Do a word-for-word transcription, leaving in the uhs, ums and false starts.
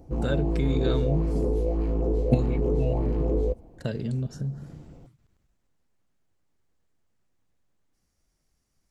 Dar que digamos. Como que como- Está bien, no sé.